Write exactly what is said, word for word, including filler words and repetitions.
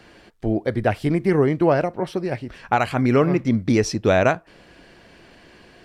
που επιταχύνει τη ροή του αέρα προς το διαχύτη. Άρα χαμηλώνει mm. την πίεση του αέρα.